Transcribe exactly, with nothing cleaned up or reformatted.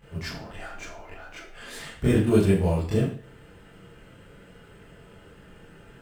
Giulia, Giulia, Giulia. Per due o tre volte